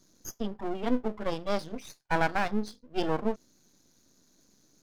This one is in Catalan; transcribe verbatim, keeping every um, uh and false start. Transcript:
S'incloïen ucraïnesos, alemanys, bielorussos,